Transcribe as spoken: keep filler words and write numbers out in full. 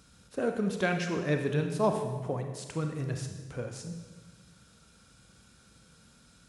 Circumstantial evidence often points to an innocent person.